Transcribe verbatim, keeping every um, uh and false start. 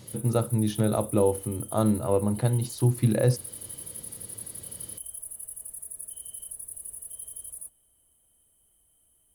Sachen, die schnell ablaufen, an, aber man kann nicht so viel essen.